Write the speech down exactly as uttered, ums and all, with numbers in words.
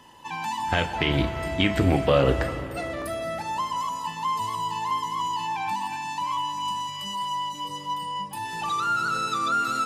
Happy Eid Mubarak.